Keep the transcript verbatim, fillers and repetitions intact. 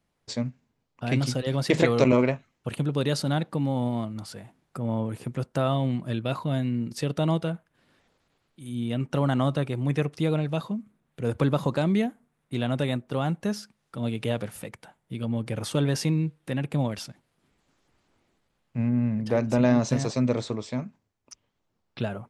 A ver, ¿Qué, no qué- sabría cómo qué decirte, efecto pero, logra? por ejemplo, podría sonar como, no sé, como por ejemplo estaba un- el bajo en cierta nota y entra una nota que es muy disruptiva con el bajo, pero después el bajo cambia y la nota que entró antes como que queda perfecta y como que resuelve sin tener que moverse. Mm, da, ¿Cachai? da Sin la tener, sensación de resolución. claro.